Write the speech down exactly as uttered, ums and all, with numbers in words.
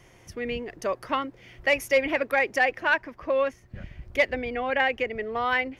swimming dot com. Thanks, Stephen. Have a great day. Clark, of course. Yeah. Get them in order, get them in line.